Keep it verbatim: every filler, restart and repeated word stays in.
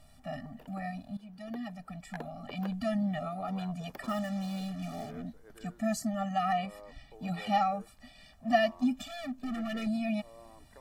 then, where you don't have the control and you don't know, I mean, the economy, your, your personal life, your health, that you can't put away a year.